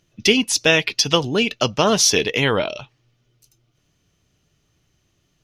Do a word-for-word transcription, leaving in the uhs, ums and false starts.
dates back to the late Abbasid era.